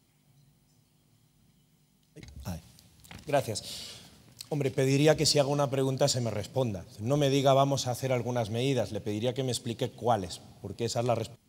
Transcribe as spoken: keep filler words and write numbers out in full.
Gracias. Hombre, pediría que si hago una pregunta se me responda. No me diga vamos a hacer algunas medidas, le pediría que me explique cuáles, porque esa es la respuesta.